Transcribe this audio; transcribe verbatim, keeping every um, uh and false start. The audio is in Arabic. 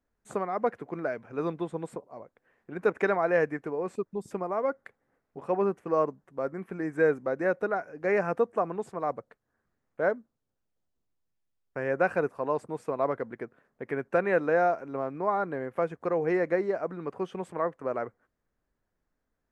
نص ملعبك تكون لاعبها، لازم توصل نص ملعبك. اللي انت بتتكلم عليها دي بتبقى وصلت نص ملعبك وخبطت في الارض، بعدين في الازاز، بعديها طلع جايه هتطلع من نص ملعبك، فاهم؟ فهي دخلت خلاص نص ملعبك قبل كده. لكن التانية اللي هي اللي ممنوعة، ان ما ينفعش الكرة وهي جاية قبل ما تخش نص ملعبك تبقى لعبة.